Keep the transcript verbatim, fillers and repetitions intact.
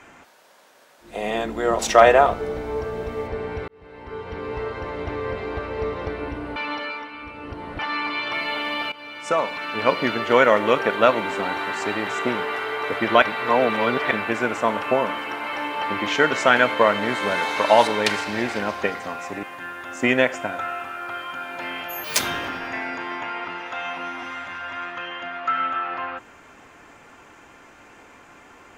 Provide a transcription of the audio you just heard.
And we're, let's try it out. So, we hope you've enjoyed our look at level design for City of Steam. If you'd like to know more, you can visit us on the forum. And be sure to sign up for our newsletter for all the latest news and updates on City. See you next time.